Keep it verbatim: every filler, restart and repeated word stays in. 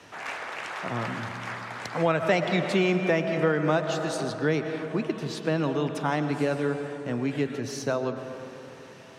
Um, I want to thank you, team. Thank you very much. This is great. We get to spend a little time together, and we get to celebrate